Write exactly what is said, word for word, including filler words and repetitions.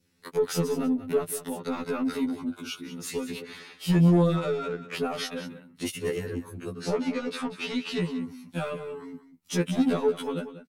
Boxer, sondern Bloodsport, da hat er ein Drehbuch mitgeschrieben. Das wollte ich hier nur äh, klarstellen. Wichtiger eher im Computer. Sonniger von Peking. Ähm, Jet Li in der Hauptrolle.